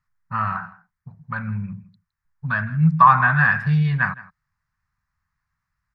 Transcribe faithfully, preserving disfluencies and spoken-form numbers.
อ่ามันเหมือนตอนนั้นอ่ะที่หนัง